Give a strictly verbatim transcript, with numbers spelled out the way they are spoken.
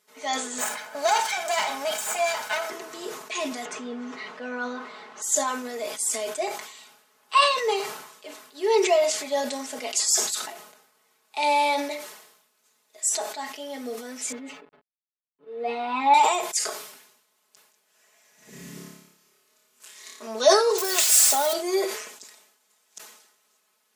because I love Panda, and next year I'm going to be Panda Team Girl, so I'm really excited. And if you enjoyed this video, don't forget to subscribe. And let's stop talking and move on to this. Let's go. I'm a little bit excited.